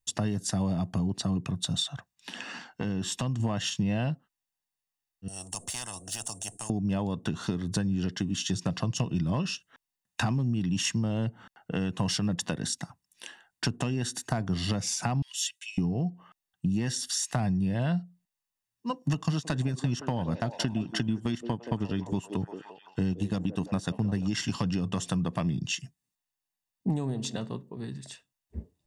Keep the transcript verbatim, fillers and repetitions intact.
dostaje całe A P U, cały procesor. Stąd właśnie dopiero, gdzie to G P U miało tych rdzeni rzeczywiście znaczącą ilość, tam mieliśmy tą szynę czterysta. Czy to jest tak, że samo C P U jest w stanie no, wykorzystać więcej niż połowę, tak? Czyli, czyli wyjść po, powyżej dwieście gigabitów na sekundę, jeśli chodzi o dostęp do pamięci? Nie umiem ci na to odpowiedzieć.